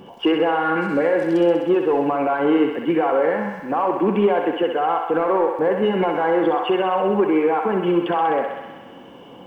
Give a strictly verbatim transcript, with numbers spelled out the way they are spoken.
ခြေခံမဲစည်းပြည့်စုံမှန်ကန်ရေးအဓိကပဲနောက်ဒုတိယတစ်ချက်ကကျွန်တော်တို့မဲစည်းမှန်ကန်ရေးဆိုအခြေခံဥပဒေကခွင့်ပြုထားတဲ့